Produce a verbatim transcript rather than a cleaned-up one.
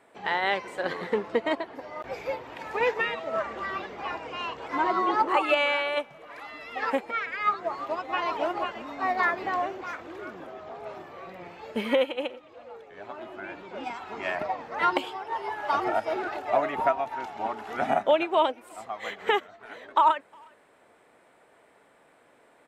Excellent. Where's Martin? Hi, yeah. Yeah. I only fell off this once. Only once? Oh,